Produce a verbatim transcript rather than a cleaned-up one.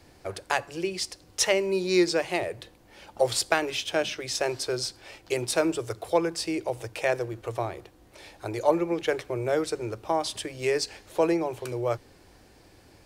At least ten years ahead of Spanish tertiary centres in terms of the quality of the care that we provide. And the Honourable Gentleman knows that in the past two years, following on from the work